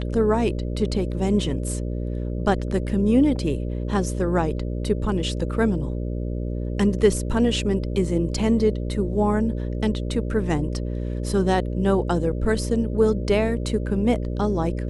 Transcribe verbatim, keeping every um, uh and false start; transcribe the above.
the right to take vengeance, but the community has the right to punish the criminal. And this punishment is intended to warn and to prevent, so that no other person will dare to commit a like